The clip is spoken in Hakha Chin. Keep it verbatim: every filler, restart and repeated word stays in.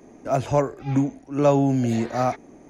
a hlorh duh lomi ah